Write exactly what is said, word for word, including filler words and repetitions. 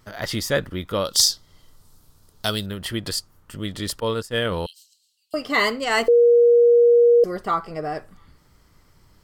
as you said, we've got. I mean, should we just should we do spoilers here, or we can? Yeah, I think we're talking about.